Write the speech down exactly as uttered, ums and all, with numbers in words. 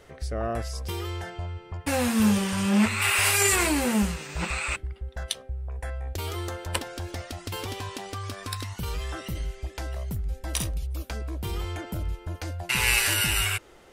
Exhaust.